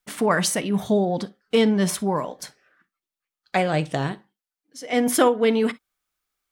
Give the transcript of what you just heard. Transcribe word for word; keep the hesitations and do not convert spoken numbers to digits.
force that you hold in this world. I like that. And so when you